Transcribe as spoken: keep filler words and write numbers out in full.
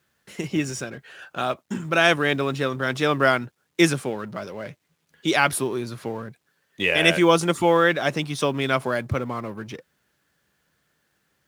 He is a center. Uh, but I have Randall and Jaylen Brown. Jaylen Brown is a forward, by the way. He absolutely is a forward. Yeah. And if he wasn't a forward, I think you sold me enough where I'd put him on over Jay.